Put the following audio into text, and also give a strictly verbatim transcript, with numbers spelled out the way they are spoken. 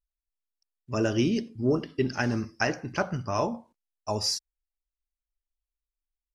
Valerie wohnt in einem alten Plattenbau aus